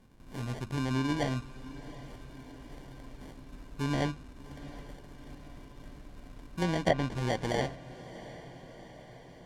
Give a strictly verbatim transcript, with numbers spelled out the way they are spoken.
ในสกุลอันนี้หรือยังนี่นั้นเรื่องนั้นกลายเป็นขยะไปแล้ว